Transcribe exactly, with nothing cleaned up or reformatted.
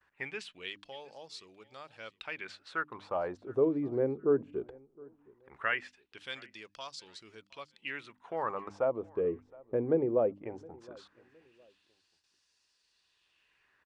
In this way, Paul also would not have Titus circumcised, though these men urged it. And Christ defended the apostles who had plucked ears of corn on the Sabbath day, and many like instances.